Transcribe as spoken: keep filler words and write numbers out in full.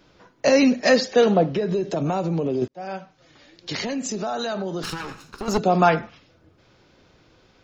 אין אסתר מגדת עמה ומולדתה, ככן ציווה עליה מרדכי. כתוב זה פעמיים.